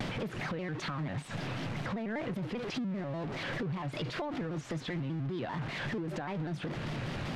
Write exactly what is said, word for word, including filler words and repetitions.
is Claire Thomas. Claire is a fifteen-year-old who has a twelve-year-old sister named Leah, who was diagnosed with